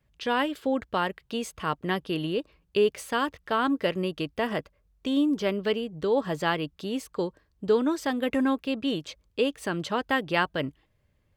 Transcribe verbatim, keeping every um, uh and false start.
try food park की स्थापना के लिए एक साथ काम करने के तहत तीन जनवरी दो हज़ार इक्कीस को दोनों संगठनों के बीच एक समझौता ज्ञापन